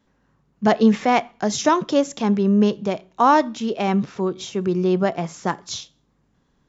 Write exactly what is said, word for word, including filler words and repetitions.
But in fact, a strong case can be made that all G M food should be labelled as such